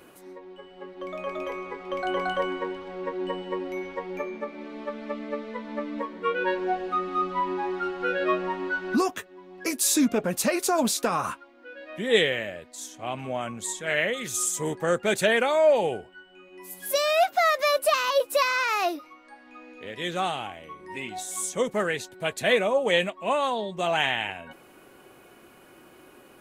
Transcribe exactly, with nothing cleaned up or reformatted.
Look! It's Super Potato Star! Did someone say Super Potato? Super Potato! It is I, the superest potato in all the land.